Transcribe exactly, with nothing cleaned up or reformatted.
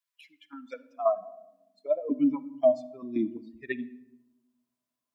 two turns at a time. So that opens up the possibility of just hitting